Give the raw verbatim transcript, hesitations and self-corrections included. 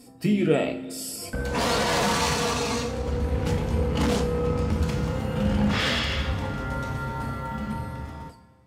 T-Rex.